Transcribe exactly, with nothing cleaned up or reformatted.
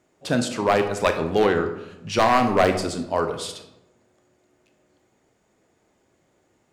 tends to write as like a lawyer. John writes as an artist.